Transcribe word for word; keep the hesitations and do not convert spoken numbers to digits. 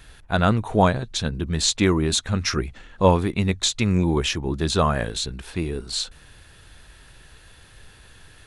an unquiet and mysterious country of inextinguishable desires and fears.